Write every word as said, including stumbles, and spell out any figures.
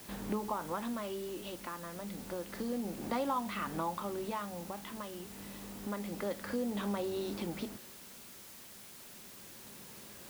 ดูก่อนว่าทำไมเหตุการณ์นั้นมันถึงเกิดขึ้นได้ลองถามน้องเขาหรือยังว่าทำไมมันถึงเกิดขึ้นทำไมถึงผิด